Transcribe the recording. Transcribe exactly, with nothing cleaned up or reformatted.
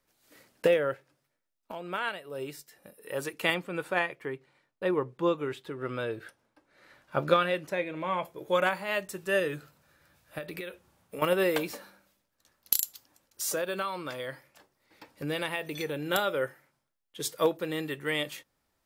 They're, on mine at least, as it came from the factory, they were boogers to remove. I've gone ahead and taken them off, but what I had to do, I had to get one of these, set it on there, and then I had to get another just open-ended wrench